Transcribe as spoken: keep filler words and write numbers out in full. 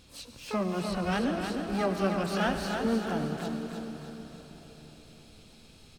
Són les sabanes i els herbassars montans.